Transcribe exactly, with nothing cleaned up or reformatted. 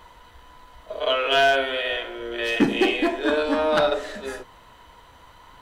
Hola, bienvenidos.